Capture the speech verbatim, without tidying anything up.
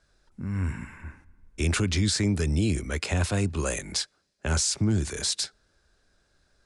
Mm. Introducing the new McCafe Blend, our smoothest,